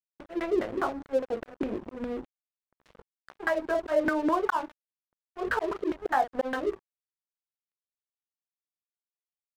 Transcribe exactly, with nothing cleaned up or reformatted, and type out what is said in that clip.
ไม่เห็นทำตัวปกติดีใครจะไปรู้ล่ะว่าเขาคิดแบบนั้น